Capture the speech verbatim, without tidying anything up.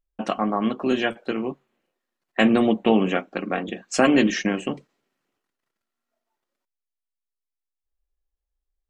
hayatı anlamlı kılacaktır bu. Hem de mutlu olacaktır bence. Sen ne düşünüyorsun?